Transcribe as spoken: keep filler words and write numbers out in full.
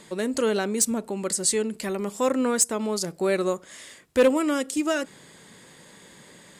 dentro de la misma conversación que a lo mejor no estamos de acuerdo, pero bueno, aquí va.